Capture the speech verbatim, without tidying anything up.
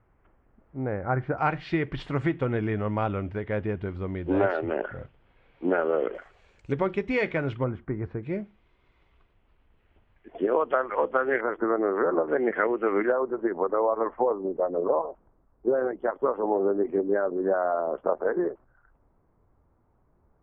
Ναι, άρχισε, άρχισε η επιστροφή των Ελλήνων μάλλον τη δεκαετία του εβδομήντα. Ναι, έτσι. ναι, ναι, ναι, βέβαια. Λοιπόν, και τι έκανες μόλις πήγες εκεί? Και όταν, όταν ήρθα στη Βενεζουέλα δεν είχα ούτε δουλειά ούτε τίποτα. Ο αδελφός μου ήταν εδώ. Δεν, και αυτός όμως δεν είχε μια δουλειά σταθερή.